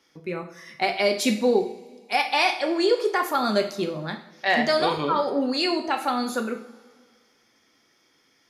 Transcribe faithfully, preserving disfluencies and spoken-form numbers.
O pior. É, é tipo... É, é o Will que tá falando aquilo, né? É, então, não uhum. o Will tá falando sobre o